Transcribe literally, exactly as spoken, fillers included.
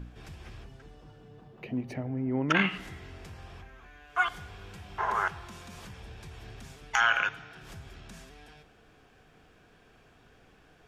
Can you tell me your name?